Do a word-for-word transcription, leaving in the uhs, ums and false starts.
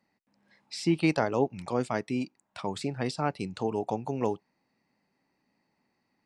司機大佬唔該快啲，頭先喺沙田吐露港公路